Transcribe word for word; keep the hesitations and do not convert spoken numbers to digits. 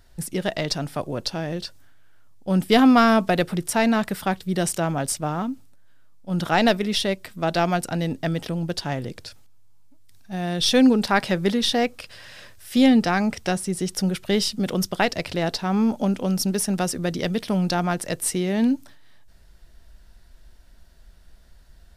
ist ihre Eltern verurteilt. Und wir haben mal bei der Polizei nachgefragt, wie das damals war. Und Rainer Willischek war damals an den Ermittlungen beteiligt. Äh, schönen guten Tag, Herr Willischek. Vielen Dank, dass Sie sich zum Gespräch mit uns bereit erklärt haben und uns ein bisschen was über die Ermittlungen damals erzählen.